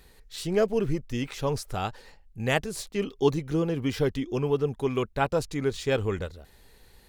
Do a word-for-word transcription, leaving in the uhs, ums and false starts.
Singapore ভিত্তিক সংস্থা NatSteel অধিগ্রহণের বিষয়টি অনুমোদন করল টাটা স্টিলের শেয়ারহোল্ডাররা